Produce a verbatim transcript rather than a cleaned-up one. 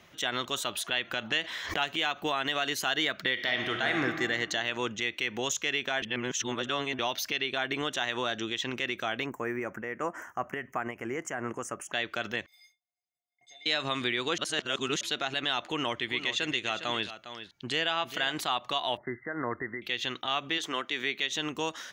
Channel को subscribe कर दें ताकि आपको आने वाली सारी अपडेट टाइम टू टाइम मिलती रहे, चाहे वो जेके बोस के रिगार्डिंग, जॉब्स के रिगार्डिंग हो, चाहे वो एजुकेशन के रिगार्डिंग कोई भी अपडेट हो। अपडेट पाने के लिए चैनल को सब्सक्राइब कर दें। चलिए अब हम वीडियो को सबसे पहले मैं आपको नोटिफिकेशन दिखाता हूँ। ये रहा फ्रेंड्स आपका ऑफिशियल नोटिफिकेशन। आप भी इस नोटिफिकेशन को